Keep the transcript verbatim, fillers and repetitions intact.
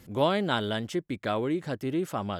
गोंय नाल्लांचे पिकावळी खातीरय फामाद.